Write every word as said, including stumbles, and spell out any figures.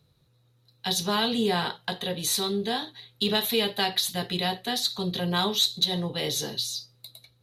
Es va aliar a Trebisonda i va fer atacs de pirates contra naus genoveses.